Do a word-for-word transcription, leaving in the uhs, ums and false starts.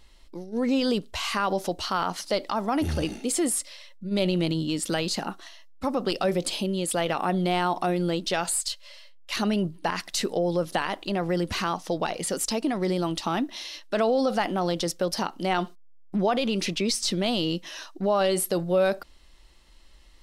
really powerful path that ironically, this is many, many years later, probably over ten years later, I'm now only just coming back to all of that in a really powerful way. So it's taken a really long time, but all of that knowledge is built up. Now, what it introduced to me was the work